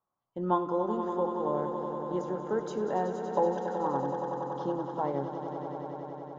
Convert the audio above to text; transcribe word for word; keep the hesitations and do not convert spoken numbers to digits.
In Mongolian folklore, he is referred to as Ode Khan, King of Fire.